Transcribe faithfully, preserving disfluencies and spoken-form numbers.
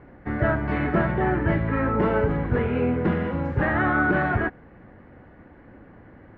Dusty, but the liquor was clean.